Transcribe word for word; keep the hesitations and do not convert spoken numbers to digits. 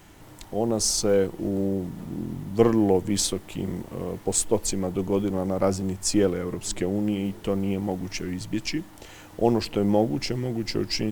Ona se u vrlo visokim postocima dogodila na razini cijele Europske unije i to nije moguće izbjeći. Ono što je moguće, moguće učiniti